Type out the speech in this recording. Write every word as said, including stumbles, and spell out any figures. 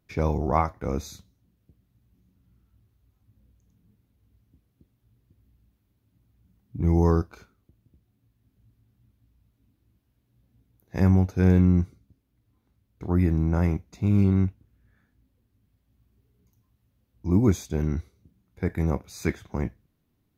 shell rocked us. Newark, Hamilton, three and nineteen. Lewiston picking up a six point